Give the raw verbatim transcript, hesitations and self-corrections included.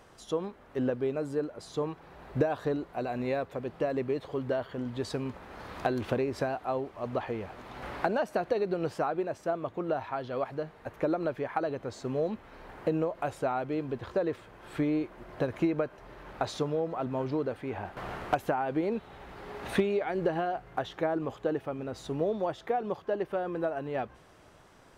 السم اللي بينزل السم داخل الأنياب، فبالتالي بيدخل داخل جسم الفريسة أو الضحية. الناس تعتقد أن الثعابين السامة كلها حاجة واحدة. اتكلمنا في حلقة السموم أنه الثعابين بتختلف في تركيبة السموم الموجودة فيها. الثعابين في عندها أشكال مختلفة من السموم وأشكال مختلفة من الأنياب.